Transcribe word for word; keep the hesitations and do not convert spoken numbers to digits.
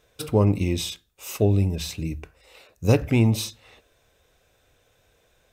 first one is falling asleep. That means